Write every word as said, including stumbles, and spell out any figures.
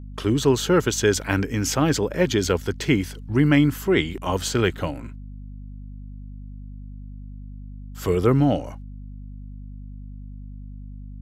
Occlusal surfaces and incisal edges of the teeth remain free of silicone. Furthermore,